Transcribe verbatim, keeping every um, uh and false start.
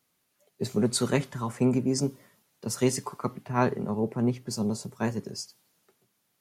Es wurde zu Recht darauf hingewiesen, dass Risikokapital in Europa nicht besonders verbreitet ist.